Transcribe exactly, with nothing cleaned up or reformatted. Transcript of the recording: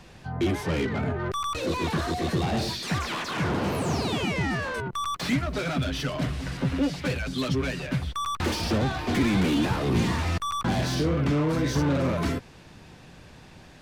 F M. Flash. Si no t'agrada això, opera't les orelles. Soc criminal. Això no és una ràdio.